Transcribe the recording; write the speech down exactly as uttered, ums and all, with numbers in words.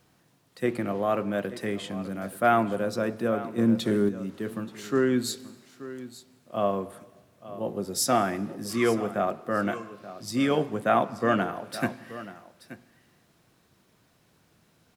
taken a lot of meditations, and I found that as I dug into the different truths of what was assigned, zeal without burnout, zeal without burnout,